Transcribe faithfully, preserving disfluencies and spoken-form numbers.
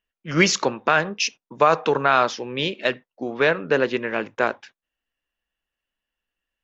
Lluís Companys va tornar a assumir el govern de la Generalitat.